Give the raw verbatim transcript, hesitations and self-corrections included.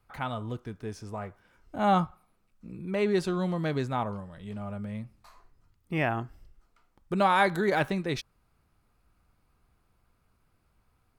kind of looked at this as like, uh, maybe it's a rumor, maybe it's not a rumor. You know what I mean? Yeah. But no, I agree. I think they should.